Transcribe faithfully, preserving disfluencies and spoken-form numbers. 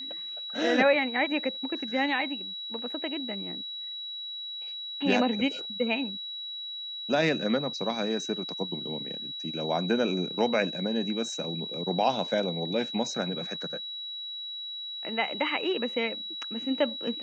لو يعني عادي كانت ممكن تديهاني عادي ببساطة جدا يعني. هي ما يعني رضيتش تديهاني. لا، هي الامانه بصراحه هي سر تقدم الامم. يعني انت لو عندنا ربع الامانه دي بس او ربعها فعلا، والله في مصر هنبقى في حته تانيه. لا ده حقيقي، بس بس انت انت